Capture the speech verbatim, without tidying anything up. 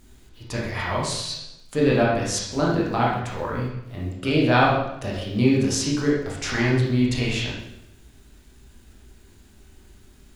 He took a house, fitted up a splendid laboratory, and gave out that he knew the secret of transmutation.